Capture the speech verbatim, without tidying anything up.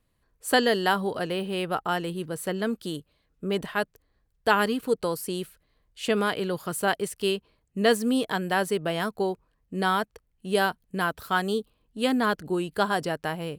صلی اللہ علیہ و آلہ وسلم کی مدحت، تعریف و توصیف، شمائل و خصائص کے نظمی انداز بیاں کو نعت یا نعت خوانی یا نعت گوئی کہا جاتا ہے ۔